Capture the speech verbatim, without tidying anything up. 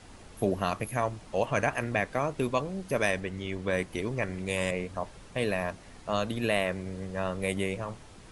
phù hợp hay không. Ủa hồi đó anh bà có tư vấn cho bà về nhiều về kiểu ngành nghề học hay là ờ, đi làm ờ, nghề gì không?